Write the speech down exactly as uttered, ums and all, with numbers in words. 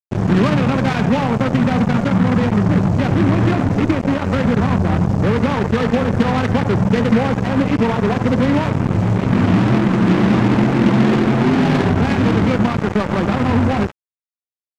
You run another guy's wall with thirteen thousand pounds. That's going to be able to see. Yeah, he would just. He did see that very good at all time. Here we go. Jerry Porter, Carolina Cutters. David Morris and the equalizer. Watch for the green light. That was a good monster truck race. I don't know who won it.